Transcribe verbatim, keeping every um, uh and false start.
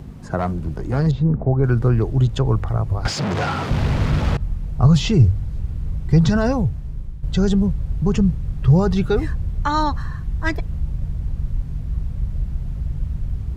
사람들도 연신 고개를 돌려 우리 쪽을 바라보았습니다. 아가씨, 괜찮아요? 제가 좀 뭐 뭐 좀 도와드릴까요? 아, 아니